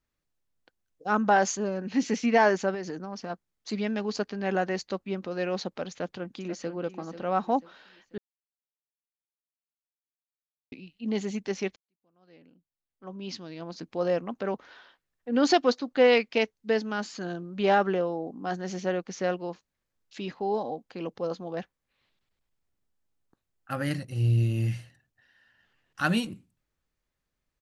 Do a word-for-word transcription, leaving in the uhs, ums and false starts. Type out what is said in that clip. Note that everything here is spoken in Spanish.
ambas eh, necesidades a veces, ¿no? O sea, si bien me gusta tener la desktop bien poderosa para estar tranquila y segura cuando trabajo, y, y necesite cierto tipo, ¿no? De lo mismo, digamos, el poder, ¿no? Pero no sé, pues tú qué, qué ves más eh, viable o más necesario que sea algo fijo o que lo puedas mover. A ver, eh, a mí